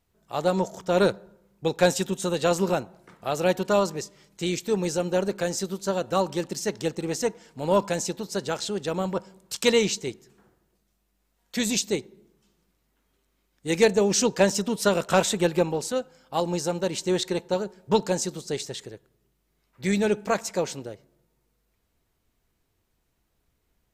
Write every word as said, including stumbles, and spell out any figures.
Адам укуктары бул конституцияда жазылган. Азыр айтып атабыз биз, тийиштүү мыйзамдарды конституцияга дал келтирсек, келтирбесек, мына конституция жакшыбы, жаманбы тикелей иштейт. Түз иштейт. Эгерде ушул конституцияга каршы келген болсо, ал мыйзамдар иштебеш керек дагы, бул конституция иштеш керек. Дүйнөлүк практика ушундай.